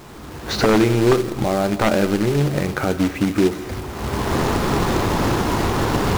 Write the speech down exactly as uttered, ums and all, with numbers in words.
Sterling Road, Maranta Avenue and Cardifi Grove.